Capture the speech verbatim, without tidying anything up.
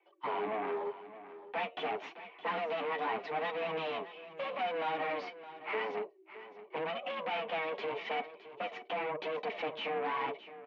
brake kits, L E D headlights, whatever you need. eBay Motors has it. And with eBay Guaranteed Fit, it's guaranteed to fit your ride.